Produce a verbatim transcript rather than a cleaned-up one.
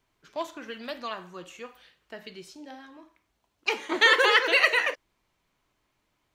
Je pense que je vais le mettre dans la voiture. T'as fait des signes derrière moi?